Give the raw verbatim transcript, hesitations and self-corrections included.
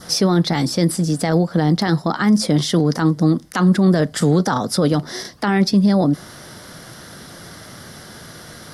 希望展现自己在乌克兰战后安全事务当中当中的主导作用。当然，今天我们